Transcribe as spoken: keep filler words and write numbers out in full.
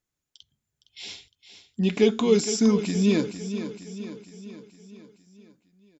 никакой ссылки нет